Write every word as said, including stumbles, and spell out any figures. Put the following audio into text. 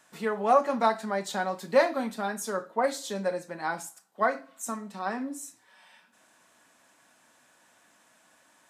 Here, welcome back to my channel. Today I'm going to answer a question that has been asked quite some times.